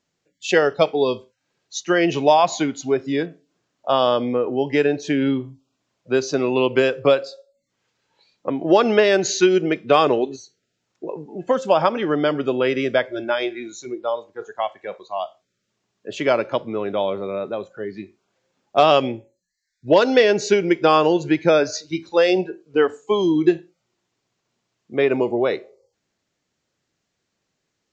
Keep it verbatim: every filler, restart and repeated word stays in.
share a couple of strange lawsuits with you. Um, we'll get into this in a little bit, but um, one man sued McDonald's. Well, first of all, how many remember the lady back in the nineties who sued McDonald's because her coffee cup was hot? And she got a couple million dollars out of that. That was crazy. Um, one man sued McDonald's because he claimed their food made him overweight.